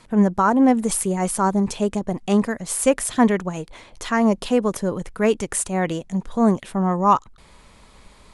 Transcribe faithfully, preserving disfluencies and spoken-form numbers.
From the bottom of the sea I saw them take up an anchor of six hundred weight, tying a cable to it with great dexterity and pulling it from a rock.